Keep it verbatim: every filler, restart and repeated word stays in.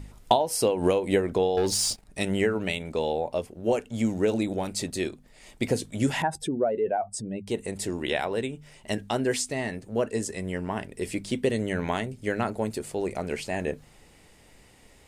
Also wrote your goals and your main goal of what you really want to do, because you have to write it out to make it into reality and understand what is in your mind. If you keep it in your mind, you're not going to fully understand it.